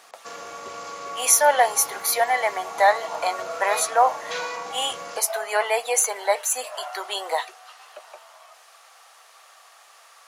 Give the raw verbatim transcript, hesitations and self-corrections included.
Hizo la instrucción elemental en Breslau y estudió leyes en Leipzig y Tubinga.